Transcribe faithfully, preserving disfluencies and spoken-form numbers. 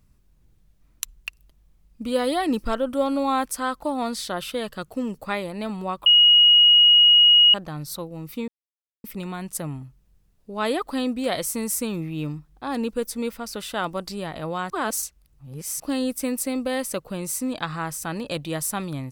Beaeɛ a nipa dodoɔ no ata akɔ hɔ nsrahwɛ kakum kwae ne mmoa danso wɔ mfimfini mantam. Wɔayɛ kwan bi a ɛsensen wiem a nipa tumi fa so hwɛ abɔde a ɛwɔ as. Kwan yi tenten bɛyɛ sɛ kwansini ahasa ne aduasa mmiɛnsa.